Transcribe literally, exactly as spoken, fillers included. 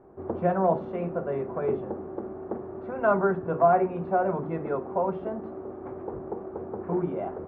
general shape of the equation. Two numbers dividing each other will give you a quotient. Booyah.